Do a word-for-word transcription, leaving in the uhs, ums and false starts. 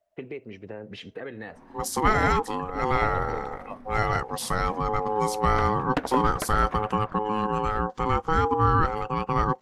في البيت مش بتا... مش بتقابل ناس. بس بقى عادي انا بص انا بالنسبه